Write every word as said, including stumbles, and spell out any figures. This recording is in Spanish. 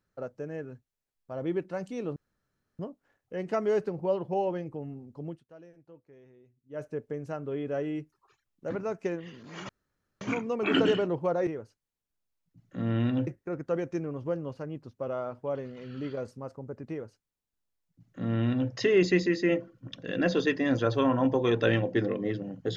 para tener, para vivir tranquilos, ¿no? En cambio, este es un jugador joven con, con mucho talento que ya esté pensando ir ahí. La verdad que no, no me gustaría verlo jugar ahí. Mm. Creo que todavía tiene unos buenos añitos para jugar en, en ligas más competitivas. Mm, sí, sí, sí, sí. En eso sí tienes razón, ¿no? Un poco yo también opino lo mismo. Es